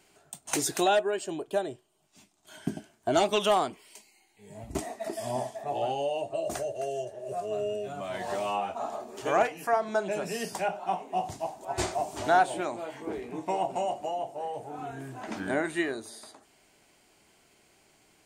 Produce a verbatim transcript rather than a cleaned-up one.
It's a collaboration with Kenny and Uncle John. Yeah. Oh, oh, oh, oh, oh, oh my God. Right from Memphis. Nashville. There she is.